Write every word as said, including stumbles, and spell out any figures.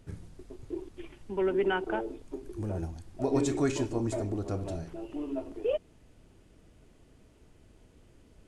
Bulubinaka. What was your question for Mister Bulutabutai?